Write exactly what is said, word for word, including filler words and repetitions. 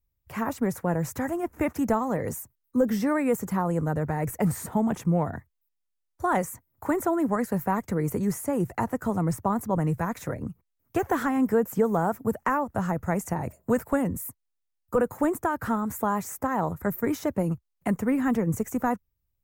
Cashmere sweater starting at fifty dollars. Luxurious Italian leather bags, and so much more. Plus, Quince only works with factories that use safe, ethical, and responsible manufacturing. Get the high-end goods you'll love without the high price tag with Quince. Go to quince.com slash style for free shipping and three sixty-five